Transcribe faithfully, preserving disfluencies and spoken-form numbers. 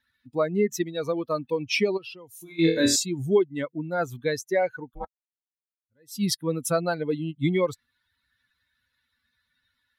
планете. Меня зовут Антон Челышев, и сегодня у нас в гостях руководитель Российского национального ю- юниорского